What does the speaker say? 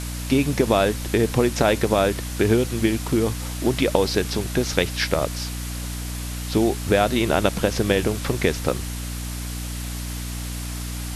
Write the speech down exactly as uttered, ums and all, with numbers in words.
gegen Gewalt, äh, Polizeigewalt, Behördenwillkür und die Aussetzung des Rechtsstaats. So Verdi in einer Pressemeldung von gestern.